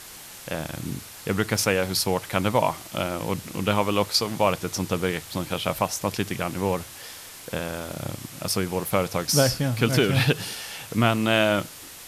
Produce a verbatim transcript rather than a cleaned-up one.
Jag brukar säga hur svårt kan det vara, och, och det har väl också varit ett sånt där begrepp som kanske har fastnat lite grann i vår, alltså i vår företagskultur. Verkligen, verkligen. Men